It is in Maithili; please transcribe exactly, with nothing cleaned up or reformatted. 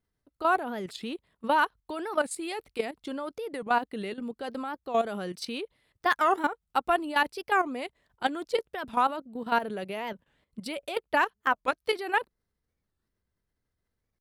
कऽ रहल छी वा कोनो वसीयतकेँ चुनौती देबाक लेल मुकदमा कऽ रहल छी तँ अहाँ अपन याचिकामे अनुचित प्रभावक गुहार लगायब जे एकटा आपत्तिजनक।